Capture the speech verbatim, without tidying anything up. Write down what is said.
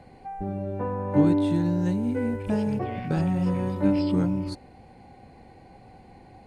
Would you leave that bag of roses?